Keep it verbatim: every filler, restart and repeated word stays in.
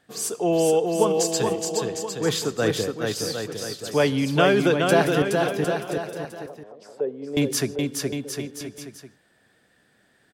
Or, or wants to, to, to wish that they did. It's where you know that death, death, death, death, so you need to, need to, need to, need to.